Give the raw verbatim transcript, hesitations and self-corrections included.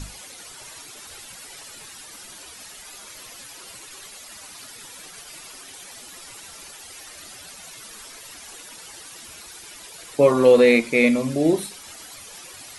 Por lo de que en un bus